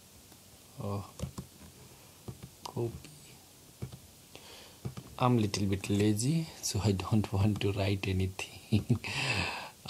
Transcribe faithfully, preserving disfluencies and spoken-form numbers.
oh, copy. I'm little bit lazy, so I don't want to write anything.